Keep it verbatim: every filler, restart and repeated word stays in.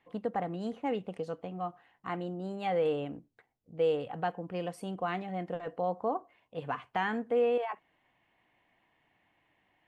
poquito para mi hija, viste que yo tengo a mi niña de, de, va a cumplir los cinco años dentro de poco, es bastante